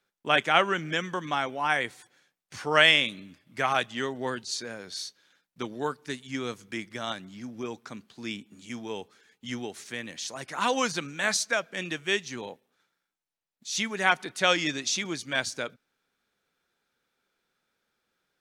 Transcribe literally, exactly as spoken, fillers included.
Like, I remember my wife praying, God, your word says, the work that you have begun, you will complete, and you will, you will finish. Like, I was a messed up individual. She would have to tell you that she was messed up.